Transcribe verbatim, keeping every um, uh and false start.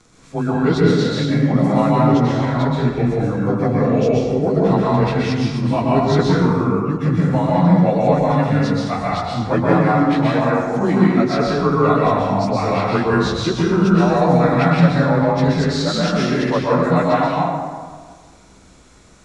For your business, you want to find those kinds of people for your proposals before the competition screws up with Zipper. You can find qualified candidates fast. Right now, try it out free at zipper.com slash breakers. Zipper's power match technology takes center stage by verified talent.